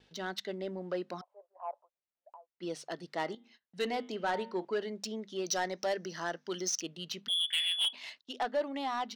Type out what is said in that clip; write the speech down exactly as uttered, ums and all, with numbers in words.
जांच करने मुंबई पहुंचे बिहार पुलिस आईपीएस अधिकारी विनय तिवारी को क्वारंटीन किए जाने पर बिहार पुलिस के डीजीपी कि अगर उन्हें आज